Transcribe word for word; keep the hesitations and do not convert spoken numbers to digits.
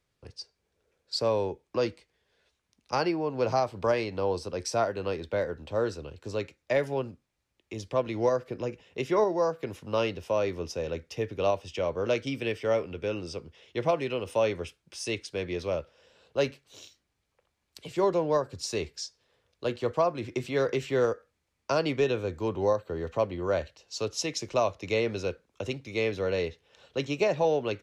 nights. So, like, anyone with half a brain knows that, like, Saturday night is better than Thursday night. Because, like, everyone is probably working. Like, if you're working from nine to five, we'll say, like, typical office job, or, like, even if you're out in the building or something, you're probably done at five or six maybe as well. Like, if you're done work at six, like, you're probably, if you're, if you're any bit of a good worker, you're probably wrecked. So at six o'clock, the game is at, I think the games are at eight. Like, you get home, like,